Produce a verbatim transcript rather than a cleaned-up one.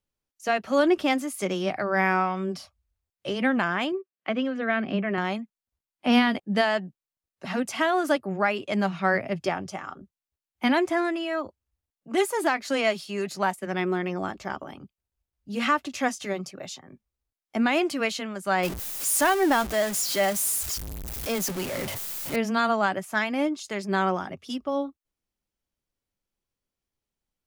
So I pull into Kansas City around eight or nine. I think it was around eight or nine. And the hotel is like right in the heart of downtown. And I'm telling you, this is actually a huge lesson that I'm learning a lot traveling. You have to trust your intuition. And my intuition was like, something about this just is weird. There's not a lot of signage. There's not a lot of people.